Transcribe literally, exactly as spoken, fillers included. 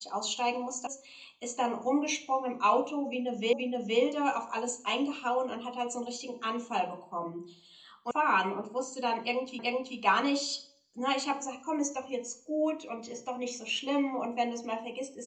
aussteigen musste, ist dann rumgesprungen im Auto wie eine, wie eine Wilde, auf alles eingehauen und hat halt so einen richtigen Anfall bekommen. Und fahren und wusste dann irgendwie, irgendwie gar nicht, na, ich habe gesagt, komm, ist doch jetzt gut und ist doch nicht so schlimm und wenn du es mal vergisst, ist